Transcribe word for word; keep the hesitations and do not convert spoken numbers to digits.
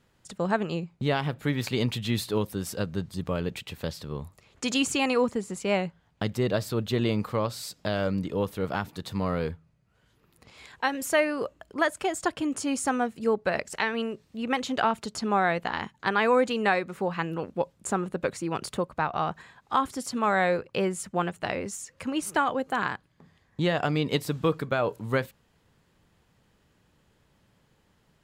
Festival, haven't you? Yeah, I have previously introduced authors at the Dubai Literature Festival. Did you see any authors this year? I did. I saw Gillian Cross, um, the author of After Tomorrow. Um, so let's get stuck into some of your books. I mean, you mentioned After Tomorrow there, and I already know beforehand what some of the books you want to talk about are. After Tomorrow is one of those. Can we start with that? Yeah, I mean, it's a book about refugees.